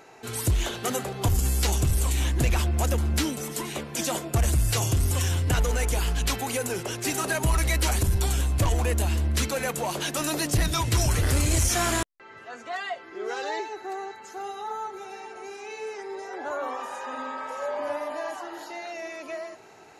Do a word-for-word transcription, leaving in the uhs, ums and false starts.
너는 없어 내가 받은 move 잊어버렸어 나도 내가 누구였는지도 잘 모르게 됐어 거울에다 뒤걸려봐 너는 대체 누구래 Let's get it! You ready?